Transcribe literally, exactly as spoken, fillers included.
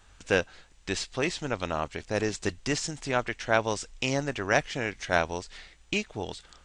the displacement of an object, that is, the distance the object travels and the direction it travels, equals